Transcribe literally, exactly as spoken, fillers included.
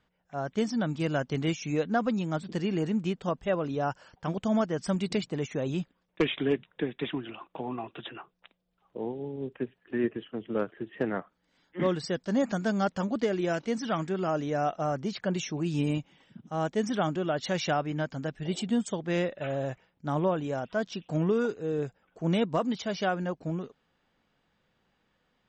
tensi namge la tende shuyo naba nyi nga su tari lerim di to pewal ya tangu thoma de samti tesh tele shuayi tesh le tesh mujla ko na tachna oh tesh le tesh mujla tsena lo le setane tanda nga tangu de ya tensi rangdo la ya dich kan di shugi yin tensi rangdo la cha shabi na tanda phiri chi dun sobe na lo ya ta chi konglu kune bab ni cha shabi na konglu